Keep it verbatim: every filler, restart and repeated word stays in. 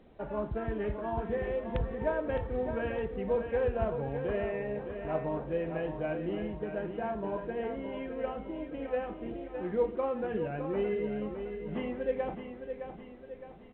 La France et l'étranger, je n'ai jamais trouvé si beau que la Vendée. La Vendée, mes amis, c'est un charmant pays où l'on s'y divertit, toujours comme la nuit. Vive les gars, vive les gars, vive les gars.